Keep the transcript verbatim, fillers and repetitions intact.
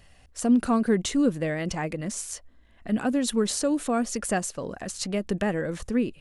Some conquered two of their antagonists, and others were so far successful as to get the better of three.